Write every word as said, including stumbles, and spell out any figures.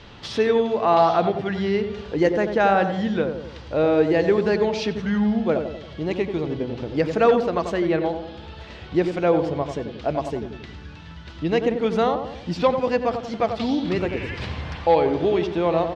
Séo à, à Montpellier, il y a Taka à Lille, euh, il y a Léo Dagan je sais plus où, voilà. Il y en a quelques-uns des belles noms quand même. Il y a Flaos à Marseille également. Il y a Flaos à Marseille. À Marseille. Il y en a quelques-uns, ils sont un peu répartis partout, mais t'inquiète. Oh, et le gros Richter là.